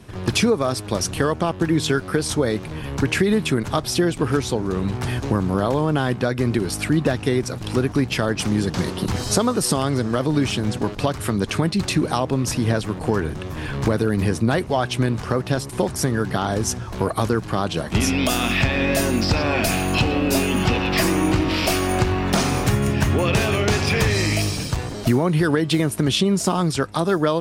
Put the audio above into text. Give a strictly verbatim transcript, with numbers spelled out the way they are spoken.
The two of us, plus Carol Pop producer Chris Swake, retreated to an upstairs rehearsal room where Morello and I dug into his three decades of politically charged music making. Some of the songs and revolutions were plucked from the twenty-two albums he has recorded, whether in his Night Watchman protest folk singer guise or other projects. In my hands I hold the proof, whatever it takes. You won't hear Rage Against the Machine songs or other relevant